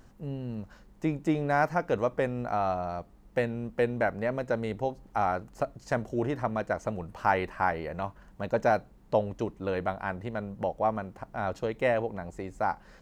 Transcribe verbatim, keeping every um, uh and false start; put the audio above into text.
อืมจริงๆนะถ้าเกิดว่าเป็นเอ่อเป็นเป็นแบบนี้มันจะมีพวกอ่าแชมพูที่ทำมาจากสมุนไพรไทยอ่ะเนาะมันก็จะตรงจุดเลยบางอันที่มันบอกว่ามันช่วยแก้พวกหนังศีรษะ